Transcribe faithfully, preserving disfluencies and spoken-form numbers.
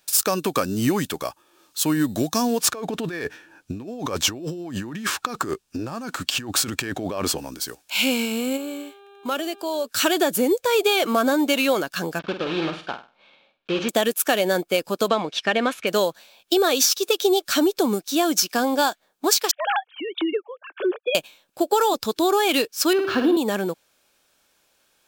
質感とか匂いとか、そういう五感を使うことで脳が情報をより深く長く記憶する傾向があるそうなんですよ。へー、まるでこう体全体で学んでるような感覚といいますか。デジタル疲れなんて言葉も聞かれますけど、今意識的に紙と向き合う時間がもしかしたら集中力を高めて心を整える、そういう鍵になるの。